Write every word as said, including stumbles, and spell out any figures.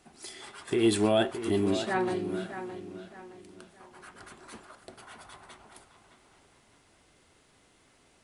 If it is right in challenge.